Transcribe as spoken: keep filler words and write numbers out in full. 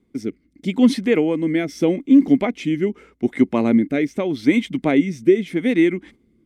que considerou a nomeação incompatível porque o parlamentar está ausente do país desde fevereiro